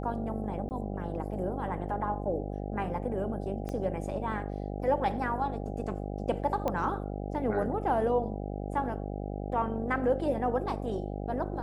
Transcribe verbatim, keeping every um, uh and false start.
con Nhung này đúng không, mày là cái đứa mà làm cho tao đau khổ, mày là cái đứa mà khiến sự việc này xảy ra. Thì lúc đánh nhau á là chị chụp, chụp cái tóc của nó, xong rồi quấn quá trời luôn, xong rồi còn năm đứa kia thì nó quấn lại chị. Và lúc mà